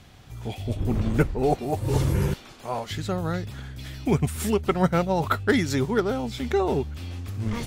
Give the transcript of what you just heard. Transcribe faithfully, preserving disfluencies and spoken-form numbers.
Oh no. Oh, she's alright. She went flipping around all crazy. Where the hell did she go?